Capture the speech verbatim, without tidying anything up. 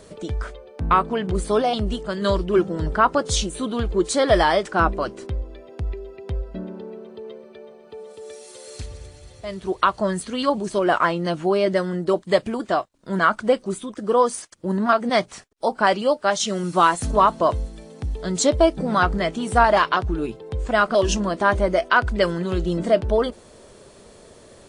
Tic. Acul busolei indică nordul cu un capăt și sudul cu celălalt capăt. Pentru a construi o busolă ai nevoie de un dop de plută, un ac de cusut gros, un magnet, o carioca și un vas cu apă. Începe cu magnetizarea acului, freacă o jumătate de ac de unul dintre poli.